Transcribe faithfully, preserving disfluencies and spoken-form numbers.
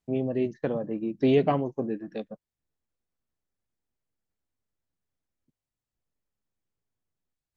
Meme arrange करवा देगी, तो ये काम उसको दे देते हैं अपन।